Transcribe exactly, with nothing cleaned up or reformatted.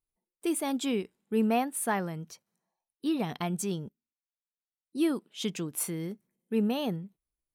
第三句 remain silent 依然安静。You 是主词 remain